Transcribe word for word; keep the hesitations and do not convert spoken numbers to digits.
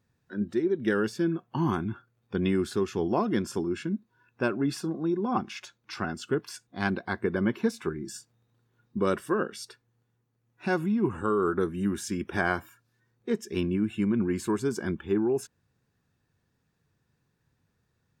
and David Garrison on the new social login solution that recently launched, Transcripts and Academic Histories. But first, have you heard of UCPath? It's a new human resources and payroll